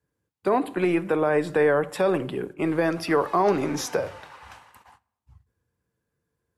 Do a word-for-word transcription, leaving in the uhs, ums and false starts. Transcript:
Don't believe the lies they are telling you, invent your own instead.